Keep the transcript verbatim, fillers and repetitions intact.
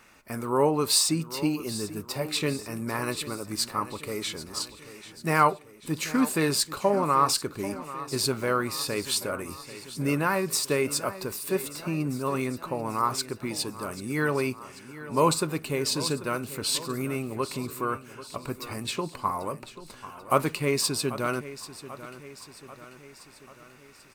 and the role of C T in the detection and management of these complications. Now, the truth is, colonoscopy is a very safe study. In the United States, up to fifteen million colonoscopies are done yearly. Most of the cases are done for screening, looking for a potential polyp. Other cases are done